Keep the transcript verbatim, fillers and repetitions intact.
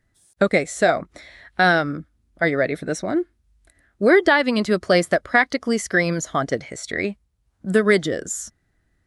Okay, so, um, are you ready for this one? We're diving into a place that practically screams haunted history. The Ridges.